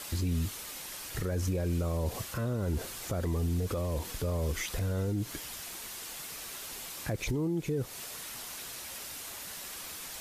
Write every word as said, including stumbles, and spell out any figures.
زی رضی الله عنه فرمان نگاه داشتند، اکنون که